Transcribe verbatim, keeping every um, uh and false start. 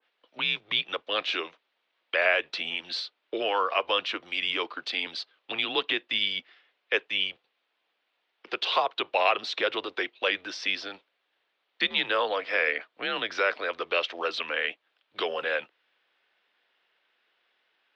we've beaten a bunch of bad teams or a bunch of mediocre teams. When you look at the at the at the top to bottom schedule that they played this season, didn't you know, like, hey, we don't exactly have the best resume going in.